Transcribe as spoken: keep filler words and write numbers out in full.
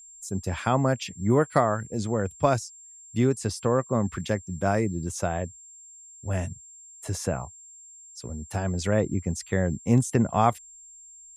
into how much your car is worth, plus view its historical and projected value to decide when to sell. So when the time is right, you can secure an instant offer